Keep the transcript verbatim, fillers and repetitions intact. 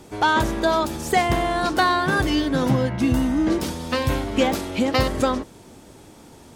Pastor somebody know what you get him from